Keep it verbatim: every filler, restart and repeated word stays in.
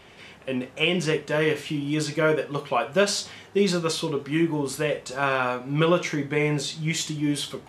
an Anzac Day a few years ago that looked like this. These are the sort of bugles that uh, military bands used to use for